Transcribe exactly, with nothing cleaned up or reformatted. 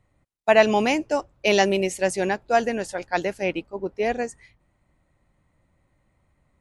Para el momento, en la administración actual de nuestro alcalde Federico Gutiérrez,